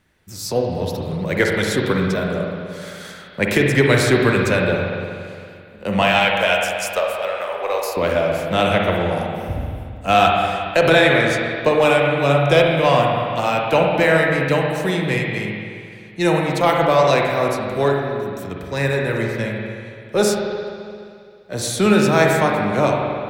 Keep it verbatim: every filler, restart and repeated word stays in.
Sold most of them. I guess my Super Nintendo. My kids get my Super Nintendo and my iPads and stuff. I don't know. What else do I have? Not a heck of a lot. Uh, but anyways, but when I'm, when I'm dead and gone, uh, don't bury me, don't cremate me. You know, when you talk about like how it's important for the planet and everything, listen, as soon as I fucking go,